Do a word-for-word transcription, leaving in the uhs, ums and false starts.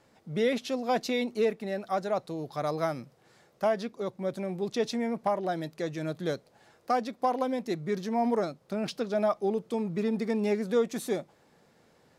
беш жылға чейин эркинен ажыратуу каралган. Тажик өкмөтүнүн бул чечими парламентке жөнөтүлөт. Тажик парламенти бир жума мурун тынчтык жана улуттун биримдигин негиздөөчүсү